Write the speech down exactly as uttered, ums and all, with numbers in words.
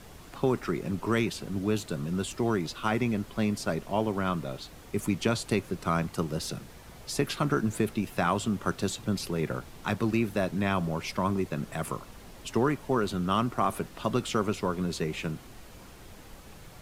poetry and grace and wisdom in the stories hiding in plain sight all around us if we just take the time to listen. six hundred fifty thousand participants later, I believe that now more strongly than ever. StoryCorps is a nonprofit public service organization